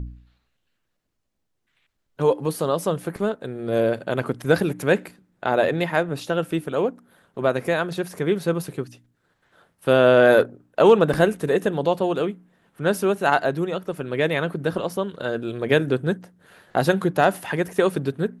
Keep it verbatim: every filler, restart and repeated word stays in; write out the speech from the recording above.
هو بص، انا اصلا الفكره ان انا كنت داخل التراك على اني حابب اشتغل فيه في الاول، وبعد كده اعمل شيفت كارير سايبر سكيورتي. فاول ما دخلت لقيت الموضوع طول قوي. في نفس الوقت عقدوني اكتر في المجال. يعني انا كنت داخل اصلا المجال دوت نت عشان كنت عارف حاجات كتير قوي في الدوت نت،